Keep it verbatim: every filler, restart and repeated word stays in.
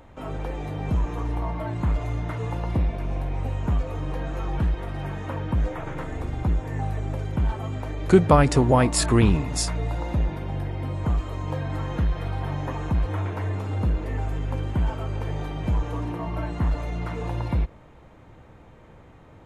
Goodbye to white screens.